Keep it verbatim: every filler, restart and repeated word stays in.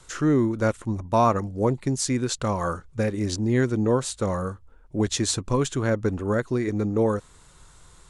True that from the bottom one can see the star that is near the North Star, which is supposed to have been directly in the north.